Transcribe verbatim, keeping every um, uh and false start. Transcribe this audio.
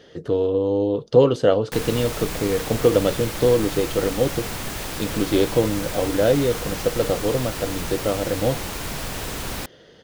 Todo, todos los trabajos que he tenido que, que ver con programación, todos los he hecho remoto, inclusive con Outlier, con esta plataforma, también se trabaja remoto.